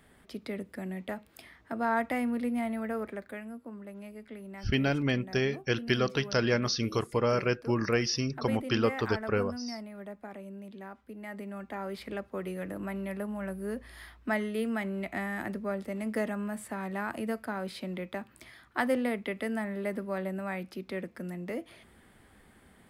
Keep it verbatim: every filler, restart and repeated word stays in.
Finalmente, el piloto italiano se incorporó a Red Bull Racing como piloto de pruebas.